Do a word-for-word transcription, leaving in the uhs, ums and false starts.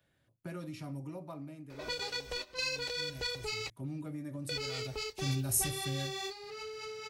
però diciamo globalmente non è così. Comunque viene considerata, cioè nell'A S F